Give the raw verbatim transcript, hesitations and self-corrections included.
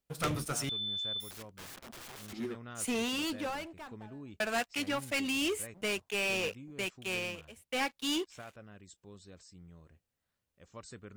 Está así. Il mio servo Job. Non sí, yo encantado. Verdad que yo feliz de que de que esté aquí. Satana rispose al Signore. E forse per